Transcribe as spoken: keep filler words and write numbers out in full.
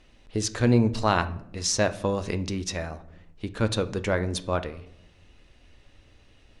His cunning plan is set forth in detail. He cut up the dragon's body.